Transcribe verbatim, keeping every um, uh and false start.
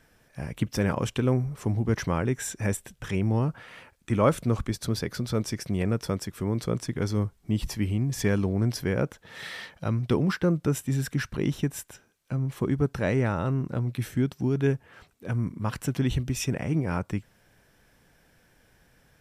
äh, gibt es eine Ausstellung vom Hubert Schmalix, heißt Tremor. Die läuft noch bis zum sechsundzwanzigsten Jänner zweitausendfünfundzwanzig, also nichts wie hin, sehr lohnenswert. Ähm, der Umstand, dass dieses Gespräch jetzt ähm, vor über drei Jahren ähm, geführt wurde, ähm, macht es natürlich ein bisschen eigenartig.